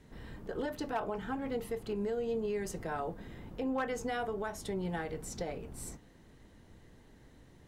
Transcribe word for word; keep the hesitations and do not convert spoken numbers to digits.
that lived about one hundred fifty million years ago in what is now the western United States.